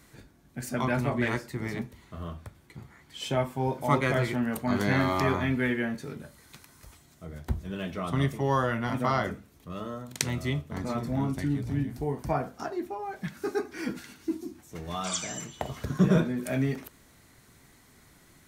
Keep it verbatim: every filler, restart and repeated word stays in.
Except oh, that's not be base. activated. Uh huh. Shuffle all cards from your opponent's okay, hand, uh, field, and graveyard into the deck. Okay, and then I draw twenty-four and not five. Uh, nineteen. Uh, nineteen. That's one, two, you, three, four, five. I need four. It's a lot of damage. Yeah, I need. I need